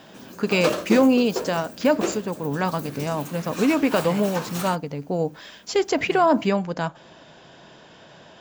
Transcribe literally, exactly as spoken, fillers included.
그게 비용이 진짜 기하급수적으로 올라가게 돼요. 그래서 의료비가 너무 증가하게 되고 실제 필요한 비용보다